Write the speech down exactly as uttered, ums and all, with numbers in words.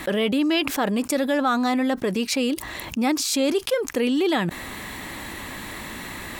Readymade ഫർണിച്ചറുകൾ വാങ്ങാനുള്ള പ്രതീക്ഷയിൽ ഞാൻ ശരിക്കും ത്രില്ലിലാണ്.